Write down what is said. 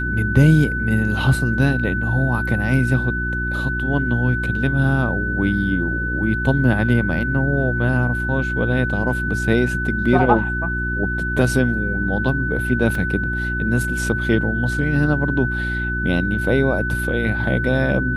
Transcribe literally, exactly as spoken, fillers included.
متضايق من اللي حصل ده، لان هو كان عايز ياخد خطوة ان هو يكلمها وي... ويطمن عليها، مع انه هو ما يعرفهاش ولا هي تعرفه، بس هي ست كبيرة و... صح صح. وبتبتسم، والموضوع بيبقى فيه دفى كده. الناس لسه بخير، والمصريين هنا برضو يعني في اي وقت في اي حاجة